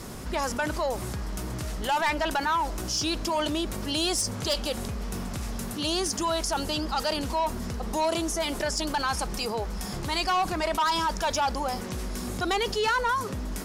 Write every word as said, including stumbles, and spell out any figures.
के हस्बैंड को love angle बनाओ। She told me please take it, please do it something, अगर इनको बोरिंग से इंटरेस्टिंग बना सकती हो। मैंने कहा कि मेरे बाएं हाथ का जादू है, तो मैंने किया ना।